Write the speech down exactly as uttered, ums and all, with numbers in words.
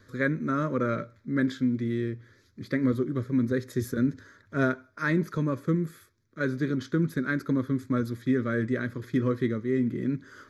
Rentner oder Menschen, die, ich denke mal so über fünfundsechzig sind, äh, eins Komma fünf, also deren Stimmen sind eins Komma fünf mal so viel, weil die einfach viel häufiger wählen gehen.